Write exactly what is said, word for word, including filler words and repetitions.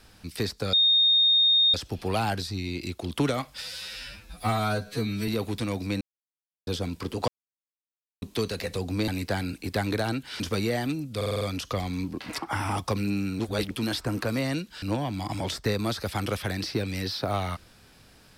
festes populars i, i cultura. Uh, també hi ha hagut un augment en protocol. Tot aquest augment i tan, i tan gran, ens veiem doncs, com, ah, com un estancament, no? amb, amb els temes que fan referència més a